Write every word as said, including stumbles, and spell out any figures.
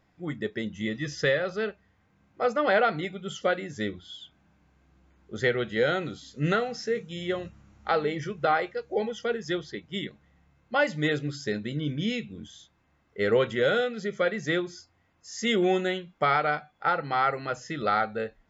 Rui dependia de César, mas não era amigo dos fariseus. Os herodianos não seguiam a lei judaica como os fariseus seguiam, mas mesmo sendo inimigos, herodianos e fariseus se unem para armar uma cilada